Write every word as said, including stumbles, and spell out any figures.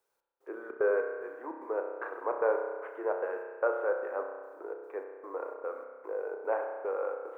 اليوم آخر مرة حكينا على الدراسة اللي كان نهج